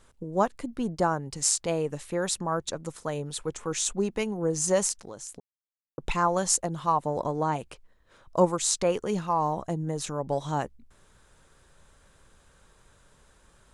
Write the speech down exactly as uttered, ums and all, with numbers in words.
What could be done to stay the fierce march of the flames which were sweeping resistlessly over palace and hovel alike, over stately hall and miserable hut?